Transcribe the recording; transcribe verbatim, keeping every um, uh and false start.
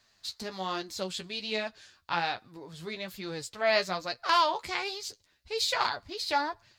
him on social media. I was reading a few of his threads. I was like, oh, okay, he's he's sharp. He's sharp.